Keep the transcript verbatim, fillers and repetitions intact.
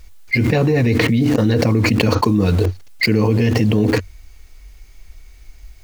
Je perdais avec lui un interlocuteur commode. Je le regrettais donc.